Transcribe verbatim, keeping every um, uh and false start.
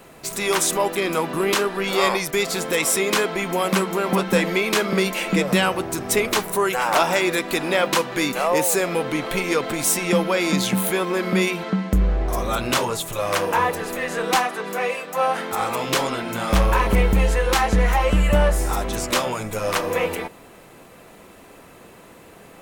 Still smoking, no greenery, and these bitches, they seem to be wondering what they mean to me. Get down with the team for free, a hater could never be. It's M O B P O P C O A, is you feeling me? All I know is flow. I just visualize the paper. I don't wanna know. I can't visualize your haters. I just go and go. Make it